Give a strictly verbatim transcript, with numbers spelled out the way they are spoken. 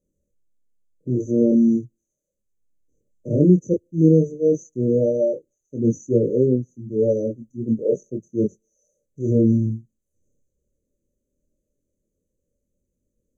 diesen Army-Captain oder sowas, der von der C I A, von der Regierung beauftragt wird, ähm,